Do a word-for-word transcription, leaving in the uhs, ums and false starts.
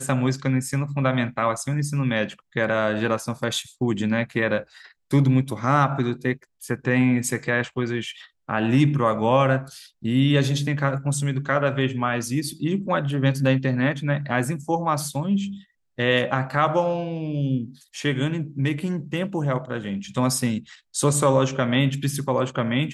essa música no ensino fundamental, assim, no ensino médico, que era a geração fast food, né? Que era tudo muito rápido, ter, você tem, você quer as coisas ali pro agora, e a gente tem ca- consumido cada vez mais isso, e com o advento da internet, né? As informações é, acabam chegando em- meio que em tempo real para a gente. Então, assim, sociologicamente, psicologicamente,